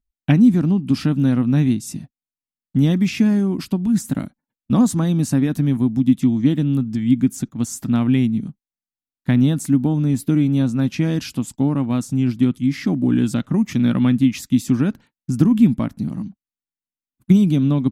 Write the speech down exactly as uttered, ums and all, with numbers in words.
Они вернут душевное равновесие. Не обещаю, что быстро, но с моими советами вы будете уверенно двигаться к восстановлению. Конец любовной истории не означает, что скоро вас не ждет еще более закрученный романтический сюжет с другим партнером. В книге много